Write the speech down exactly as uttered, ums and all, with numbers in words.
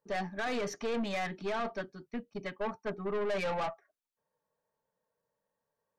raieskeemi järgi jaotatud tükkide kohta turule jõuab.